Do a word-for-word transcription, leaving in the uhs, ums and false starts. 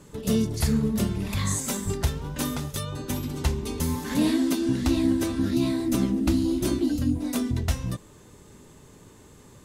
Et tout glace. Rien, rien, rien ne m'illumine.